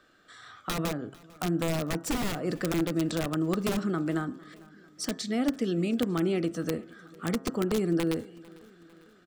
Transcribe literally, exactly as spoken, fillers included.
அவள் அந்த வத்சலா இருக்க வேண்டும் என்று அவன் உறுதியாக நம்பினான். சற்று நேரத்தில் மீண்டும் மணி அடித்தது. அடித்து கொண்டே இருந்தது.